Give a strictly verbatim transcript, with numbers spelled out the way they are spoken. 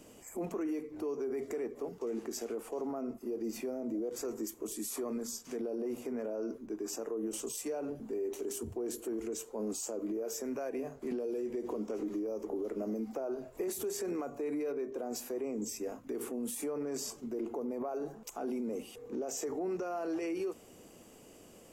un proyecto de decreto por el que se reforman y adicionan diversas disposiciones de la Ley General de Desarrollo Social, de Presupuesto y Responsabilidad Hacendaria y la Ley de Contabilidad Gubernamental. Esto es en materia de transferencia de funciones del Coneval al INEGI. La segunda ley